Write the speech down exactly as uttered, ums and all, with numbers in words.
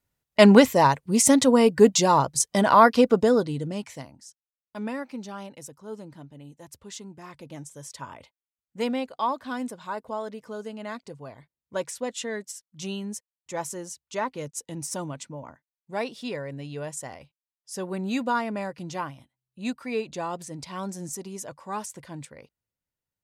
And with that, we sent away good jobs and our capability to make things. American Giant is a clothing company that's pushing back against this tide. They make all kinds of high-quality clothing and activewear, like sweatshirts, jeans, dresses, jackets, and so much more, right here in the U S A. So when you buy American Giant, you create jobs in towns and cities across the country.